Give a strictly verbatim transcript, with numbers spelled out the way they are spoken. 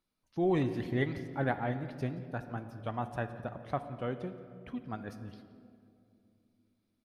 Wo sich längst alle einig sind, dass man die Sommerzeit wieder abschaffen sollte, tut man es nicht.